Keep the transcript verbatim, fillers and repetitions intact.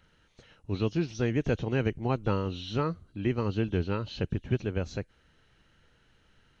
Aujourd'hui, je vous invite à tourner avec moi dans Jean, l'Évangile de Jean, chapitre huit, le verset